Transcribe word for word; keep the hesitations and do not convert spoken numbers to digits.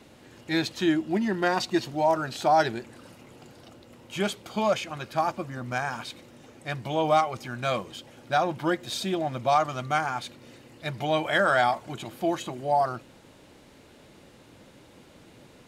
is to, when your mask gets water inside of it, just push on the top of your mask and blow out with your nose. That'll break the seal on the bottom of the mask and blow air out, which will force the water